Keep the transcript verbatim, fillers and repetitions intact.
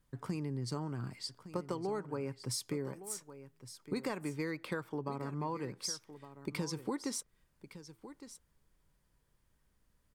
clean in his own eyes, but the Lord weigheth the spirits. We've got to be very careful about our motives, because if we're dis- because if we're dis-